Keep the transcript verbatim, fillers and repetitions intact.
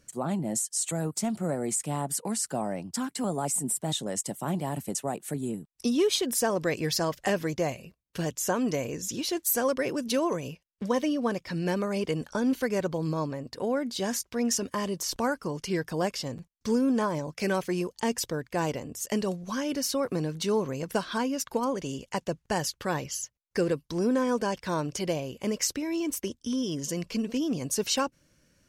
blindness, stroke, temporary scabs, or scarring. Talk to a licensed specialist to find out if it's right for you. You should celebrate yourself every day, but some days you should celebrate with jewelry. Whether you want to commemorate an unforgettable moment or just bring some added sparkle to your collection, Blue Nile can offer you expert guidance and a wide assortment of jewelry of the highest quality at the best price. Go to Blue Nile dot com today and experience the ease and convenience of shopping.